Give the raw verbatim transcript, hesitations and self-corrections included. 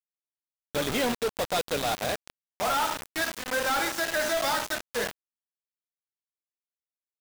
कल ही हमको पता चला है। और आप जिम्मेदारी से कैसे भाग सकते हैं?